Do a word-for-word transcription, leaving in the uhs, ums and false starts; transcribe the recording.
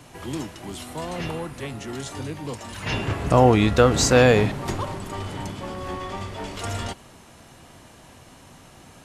Gloop was far more dangerous than it looked. Oh, you don't say.